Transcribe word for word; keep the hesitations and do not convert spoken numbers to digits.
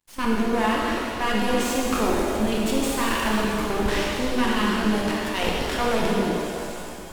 सानदुंआ राडिअ सिमखौ नैथि सा आलमखौ निमाहा होनो थाखाय खावलायदोंमोन।